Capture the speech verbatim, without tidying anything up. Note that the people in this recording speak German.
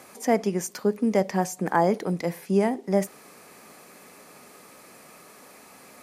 Gleichzeitiges Drücken der Tasten Alt und F vier lässt